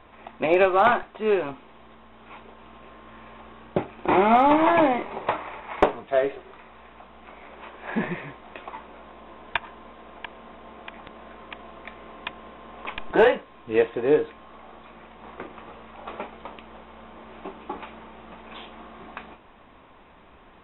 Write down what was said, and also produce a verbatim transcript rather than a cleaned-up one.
Made a lot, too. Alright. We'll taste it. Good? Yes, it is.